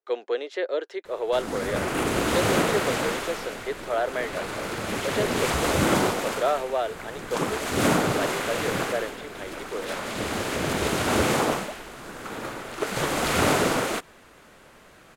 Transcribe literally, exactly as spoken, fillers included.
कंपनीचे अर्थीक अहवाल पळयात ते तुमचे कंपनीच्या संकेतथळार मेळटात. तशेंच कंपनीचे पत्र अहवाल आनी कंपनीच्या कार्यकारी अधिकाऱ्यांची म्हायती पळयात.